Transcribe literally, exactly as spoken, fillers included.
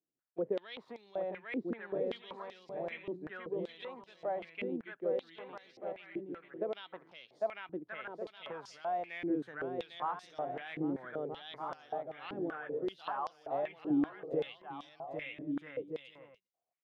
With erasing with erasing with skills, skills, things that price getting good price, that would not be the case. That would not be the case. Because Ryan Anderson is boxed on Dragon Lord on Jackson. I want to reach out and day, day, day, day.